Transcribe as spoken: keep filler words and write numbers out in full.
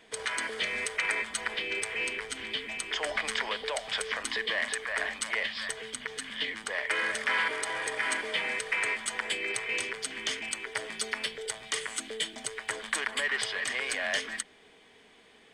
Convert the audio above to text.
Talking to a doctor from Tibet, and yes, you bet. Good medicine he had.